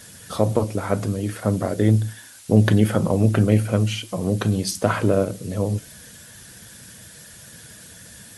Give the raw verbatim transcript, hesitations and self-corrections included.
يخبط لحد ما يفهم بعدين، ممكن يفهم أو ممكن ما يفهمش أو ممكن يستحلى إن هو